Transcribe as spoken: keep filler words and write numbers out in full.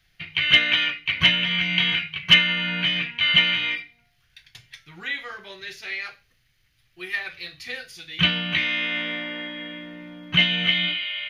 The reverb on this amp, we have intensity.